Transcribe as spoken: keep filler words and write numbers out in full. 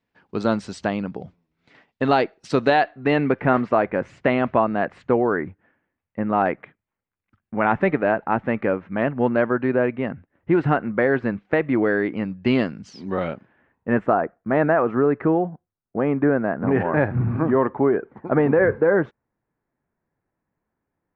was unsustainable. And like, so that then becomes like a stamp on that story. And like, when I think of that, I think of, man, we'll never do that again. He was hunting bears in February in dens. Right. And it's like, man, that was really cool. We ain't doing that no yeah. more. You ought to quit. I mean, there, there's